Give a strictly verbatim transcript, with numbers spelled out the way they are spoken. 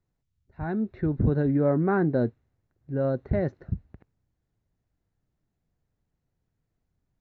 Time to put your mind to the test.